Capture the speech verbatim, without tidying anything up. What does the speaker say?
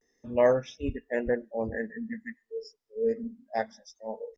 largely dependent on an individual's ability to access knowledge.